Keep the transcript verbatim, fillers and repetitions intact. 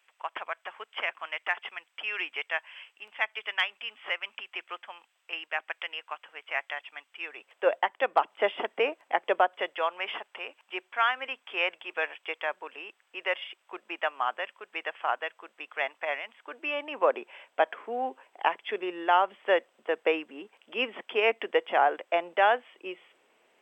কথাবার্তা হচ্ছে এখন অ্যাটাচমেন্ট থিওরি, যেটা ইনফ্যাক্ট এটা নাইনটিন সেভেন্টিতে প্রথম এই ব্যাপারটা নিয়ে কথা হয়েছে, অ্যাটাচমেন্ট থিওরি। তো একটা বাচ্চার সাথে, একটা বাচ্চার জন্মের সাথে যে প্রাইমারি কেয়ার গিভার যেটা বলি, either could be the mother, could be the father, could be grand parents, could be anybody, but who actually loves the the baby, gives care to the child and does is